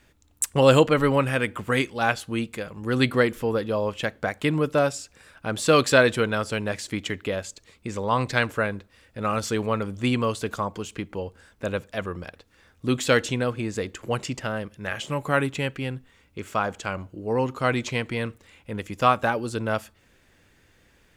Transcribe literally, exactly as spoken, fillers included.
Well, I hope everyone had a great last week. I'm really grateful that y'all have checked back in with us. I'm so excited to announce our next featured guest. He's a longtime friend and honestly one of the most accomplished people that I've ever met. Luke Sartino, he is a twenty-time national karate champion, a five-time world karate champion, and if you thought that was enough,